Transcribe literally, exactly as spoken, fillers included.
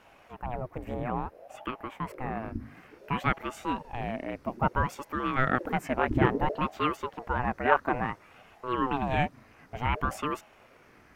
quand il y a beaucoup de vignerons, c'est quelque chose que, que j'apprécie. Et, et pourquoi pas aussi se tourner là. Après, c'est vrai qu'il y a d'autres métiers aussi qui pourraient me plaire, comme euh, l'immobilier. J'avais pensé aussi